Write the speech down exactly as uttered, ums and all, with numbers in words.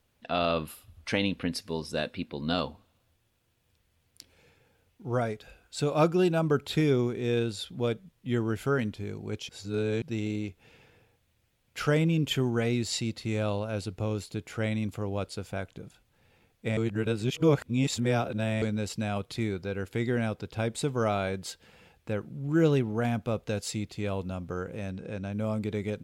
of training principles that people know. Right. So ugly number two is what you're referring to, which is the, the training to raise C T L as opposed to training for what's effective. And there's in this now too, that are figuring out the types of rides that really ramp up that C T L number. And and I know I'm going to get